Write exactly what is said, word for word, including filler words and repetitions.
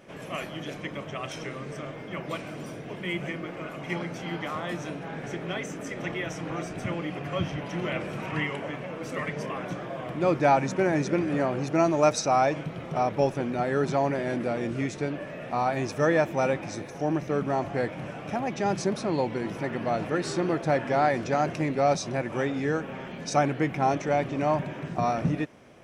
Uh, you just picked up Josh Jones. Uh, you know, what what made him uh, appealing to you guys? And is it nice? It seems like he has some versatility because you do have three open starting spots. No doubt. He's been he's been you know he's been on the left side, uh, both in uh, Arizona and uh, in Houston, uh, and he's very athletic. He's a former third round pick, kind of like John Simpson a little bit. If you think about it, very similar type guy. And John came to us and had a great year, signed a big contract. You know, uh, he did.